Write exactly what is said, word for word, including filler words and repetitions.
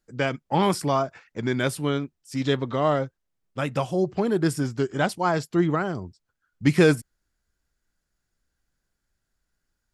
that onslaught, and then that's when C J Vergara, like the whole point of this is the, that's why it's three rounds, because